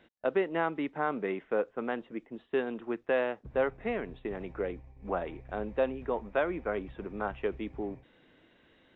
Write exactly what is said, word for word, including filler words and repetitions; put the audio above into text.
a bit namby-pamby for, for men to be concerned with their, their appearance in any great way. And then he got very, very sort of macho people